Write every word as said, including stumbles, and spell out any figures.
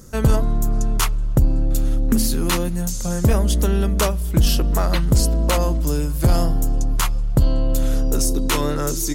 Мы сегодня поймем, что любовь лишь обман. Мы с тобой плывем, с тобой навсегда.